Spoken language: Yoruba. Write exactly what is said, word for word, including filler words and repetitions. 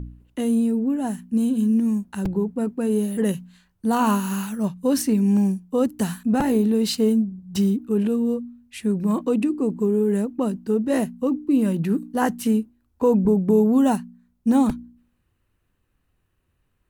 ẹyin wúrà ní inú àgò pẹ́pẹ́yẹ rẹ̀ láàárọ̀, ó sì mú un, ó tà á. Báyìí ló ṣe di olówó, ṣùgbọ́n ojúkòkòrò rẹ̀ pọ̀ tó bẹ́ẹ̀ ó gbìyànjú láti kó gbogbo wúrà náà